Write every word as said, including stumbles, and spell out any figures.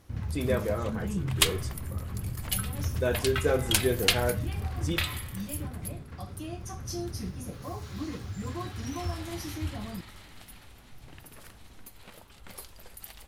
尽量不要让孩子留级嘛。那就这样子变成他基。